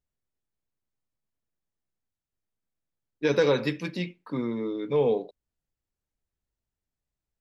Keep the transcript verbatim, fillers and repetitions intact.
いや、だからディプティックの